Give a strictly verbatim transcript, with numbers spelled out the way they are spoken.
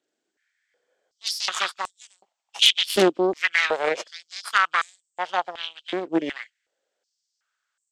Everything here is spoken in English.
He says it's like, you know, keep it simple, vanilla ice cream, no carbon, there's nothing wrong with that. What do you like?